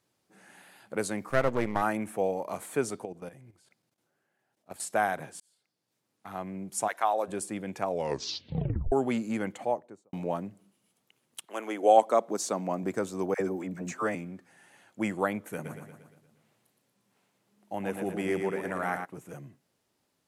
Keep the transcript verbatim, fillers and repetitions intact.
that is incredibly mindful of physical things, of status. Um, psychologists even tell us, before we even talk to someone, when we walk up with someone, because of the way that we've been trained, we rank them on if we'll be able to interact with them.